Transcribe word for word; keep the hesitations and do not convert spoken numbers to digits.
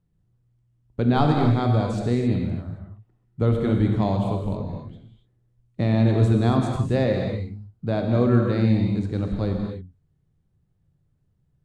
But now that you have that stadium there, there's going to be college football games. And it was announced today that Notre Dame is going to play